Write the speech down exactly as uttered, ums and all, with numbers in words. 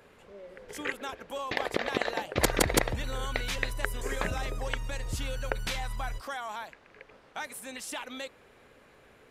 Shooters not the ball, watching nightlight. Nigga, I'm the illest, that's in real life. Boy, you better chill, don't get gassed by the crowd hype. I can send a shot to make